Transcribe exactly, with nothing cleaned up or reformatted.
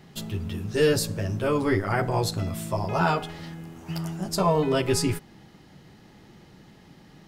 To do this, bend over, your eyeball's gonna fall out. That's all legacy.